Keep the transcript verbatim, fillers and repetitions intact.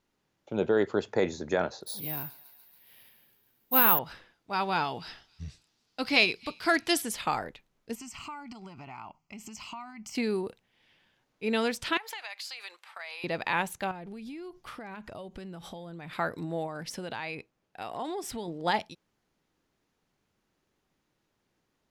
from the very first pages of Genesis. Yeah. Wow. Wow, wow. Okay, but Kurt, this is hard. This is hard to live it out. This is hard to, you know, there's times I've actually even prayed. I've asked God, will you crack open the hole in my heart more so that I almost will let you